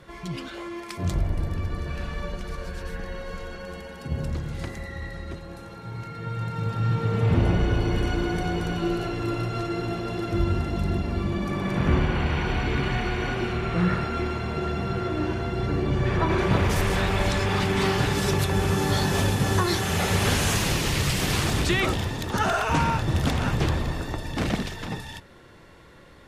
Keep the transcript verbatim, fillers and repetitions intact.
Jake!